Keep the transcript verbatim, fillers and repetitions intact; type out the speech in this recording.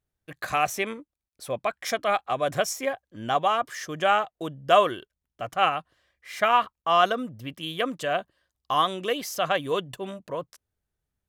खासिम् स्वपक्षतः अवधस्य नवाब् शुजा उद् दौल् तथा शाह् आलम् द्वितीयं च आङ्ग्लैः सह योद्धुं प्रोत्साहयन्।